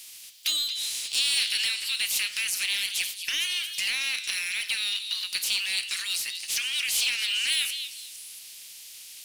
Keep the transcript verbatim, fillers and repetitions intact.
і не обходиться без варіантів Н для радіолокаційної розвідки. Чому росіяни не